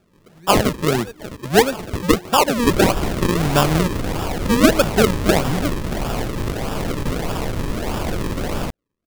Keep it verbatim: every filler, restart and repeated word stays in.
Honestly, we're, we're probably about money. You have a good point.